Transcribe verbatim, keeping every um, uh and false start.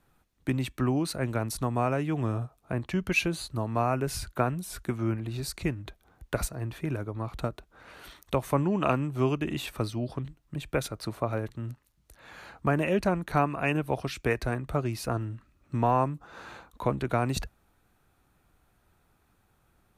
bin ich bloß ein ganz normaler Junge, ein typisches, normales, ganz gewöhnliches Kind, das einen Fehler gemacht hat. Doch von nun an würde ich versuchen, mich besser zu verhalten. Meine Eltern kamen eine Woche später in Paris an. Mom konnte gar nicht